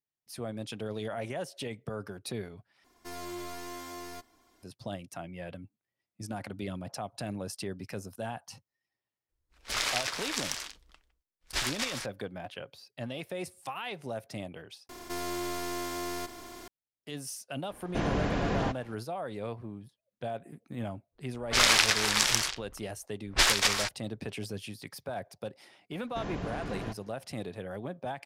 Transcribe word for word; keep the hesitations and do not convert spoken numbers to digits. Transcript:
who I mentioned earlier. I guess Jake Berger too. His playing time yet, and he's not going to be on my top ten list here because of that. Uh, Cleveland. The Indians have good matchups, and they face five left-handers. Is enough for me to recommend Ahmed Rosario, who's bad. You know, he's a right-handed hitter and he splits. Yes, they do favor left-handed pitchers as you'd expect. But even Bobby Bradley, who's a left-handed hitter, I went back